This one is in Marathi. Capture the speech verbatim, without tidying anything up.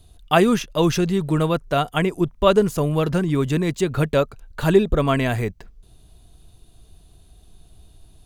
आयुष औषधी गुणवत्ता आणि उत्पादन संवर्धन योजनेचे घटक खालीलप्रमाणे आहेत.